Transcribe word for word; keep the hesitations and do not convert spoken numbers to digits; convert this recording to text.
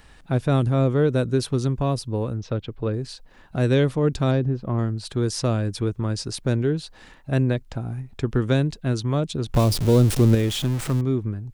I found, however, that this was impossible in such a place. I therefore tied his arms to his sides with my suspenders and necktie, to prevent as much as possible inflammation from movement.